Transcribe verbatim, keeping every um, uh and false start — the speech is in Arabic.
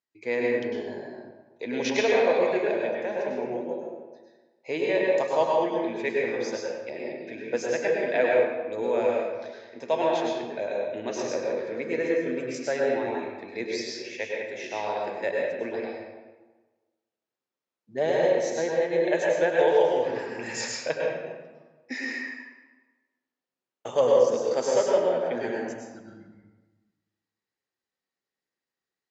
كان المشكلة بقى الوحيدة اللي قابلتها في الموضوع ده، هي تقبُّل الفكرة نفسها، يعني في ال بس ده كان في الأول، اللي هو أنت طبعًا عشان تبقى ممثل أو تبقى في الميديا لازم يكون ليك style معيّن في اللبس، في الشكل، في الشعر، في الدقن، في كل حاجة. ده الstyle ده للأسف لا يتوافق مع الناس. آه بالضبط، خاصةً بقى في الهندسة.